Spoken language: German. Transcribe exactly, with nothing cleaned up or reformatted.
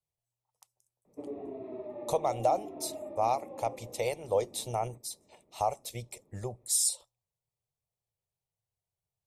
Kommandant war Kapitänleutnant Hartwig Lux.